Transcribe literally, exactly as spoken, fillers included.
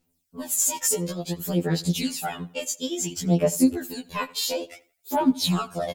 With six indulgent flavors to choose from, it's easy to make a superfood-packed shake. From chocolate,